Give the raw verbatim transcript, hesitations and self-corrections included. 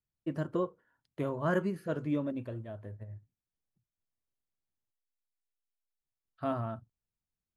इधर तो त्योहार भी सर्दियों में निकल जाते थे। हाँ हाँ।